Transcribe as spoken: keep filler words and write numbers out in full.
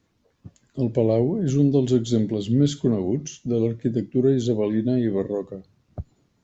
El palau és un dels exemples més coneguts de l'arquitectura isabelina i barroca.